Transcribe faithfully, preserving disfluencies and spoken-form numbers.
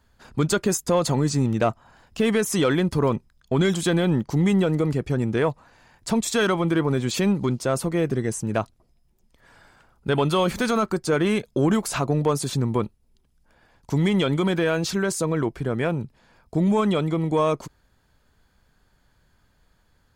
문자캐스터 정의진입니다. 케이비에스 열린토론, 오늘 주제는 국민연금 개편인데요. 청취자 여러분들이 보내주신 문자 소개해드리겠습니다. 네, 먼저 휴대전화 끝자리 오육사공 번 쓰시는 분. 국민연금에 대한 신뢰성을 높이려면 공무원 연금과 구...